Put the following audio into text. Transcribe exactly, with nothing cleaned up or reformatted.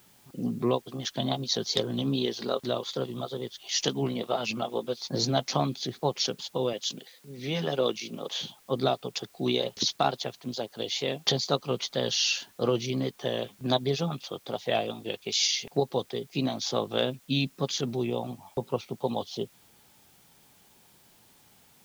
blok z mieszkaniami socjalnymi jest dla, dla Ostrowi Mazowieckiej szczególnie ważna wobec znaczących potrzeb społecznych. Wiele rodzin od, od lat oczekuje wsparcia w tym zakresie. Częstokroć też rodziny te na bieżąco trafiają w jakieś kłopoty finansowe i potrzebują po prostu pomocy.